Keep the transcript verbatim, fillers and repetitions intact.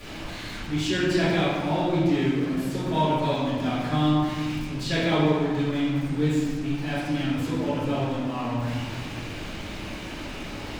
Be sure to check out all we do at football development dot com and check out what we're doing with the F D M, the Football Development Model.